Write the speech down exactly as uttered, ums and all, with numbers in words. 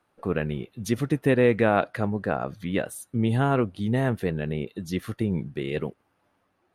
ކުރަނީ ޖިފުޓިތެރޭގައި ކަމުގައި ވިޔަސް މިހާރު ގިނައިން ފެންނަނީ ޖިފުޓިން ބޭރުން